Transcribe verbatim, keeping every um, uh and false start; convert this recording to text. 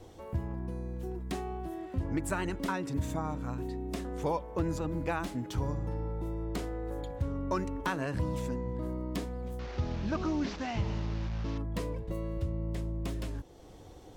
Mit seinem alten Fahrrad vor unserem Gartentor. Und alle riefen, Look who's there!